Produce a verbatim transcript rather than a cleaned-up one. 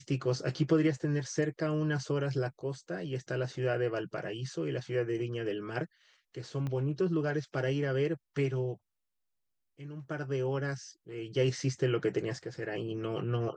Aquí podrías tener cerca unas horas la costa y está la ciudad de Valparaíso y la ciudad de Viña del Mar, que son bonitos lugares para ir a ver, pero en un par de horas eh, ya hiciste lo que tenías que hacer ahí. No, no,